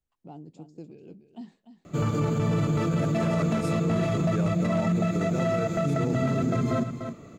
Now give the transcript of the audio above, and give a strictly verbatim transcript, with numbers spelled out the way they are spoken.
Ben de çok seviyorum. Bir anda aldım böyle ama şey oldu.